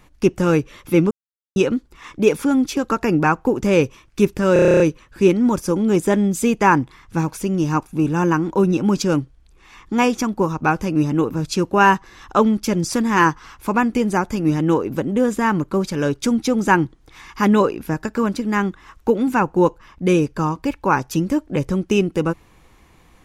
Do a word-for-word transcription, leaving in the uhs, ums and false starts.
kịp thời về mức nhiễm. Địa phương chưa có cảnh báo cụ thể, kịp thời khiến một số người dân di tản và học sinh nghỉ học vì lo lắng ô nhiễm môi trường. Ngay trong cuộc họp báo Thành ủy Hà Nội vào chiều qua, ông Trần Xuân Hà, Phó Ban Tuyên giáo Thành ủy Hà Nội vẫn đưa ra một câu trả lời chung chung rằng Hà Nội và các cơ quan chức năng cũng vào cuộc để có kết quả chính thức để thông tin từ báo